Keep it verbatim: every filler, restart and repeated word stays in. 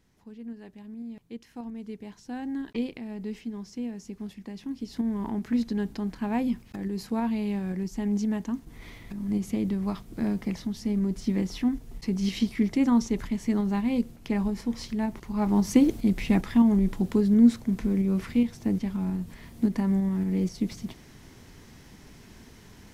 Le projet nous a permis et de former des personnes et de financer ces consultations qui sont en plus de notre temps de travail, le soir et le samedi matin. On essaye de voir quelles sont ses motivations, ses difficultés dans ses précédents arrêts et quelles ressources il a pour avancer. Et puis après, on lui propose, nous, ce qu'on peut lui offrir, c'est-à-dire notamment les substituts.